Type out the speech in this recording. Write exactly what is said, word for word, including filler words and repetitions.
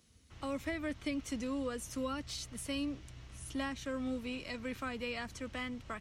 Our favorite thing to do was to watch the same slasher movie every Friday after band practice.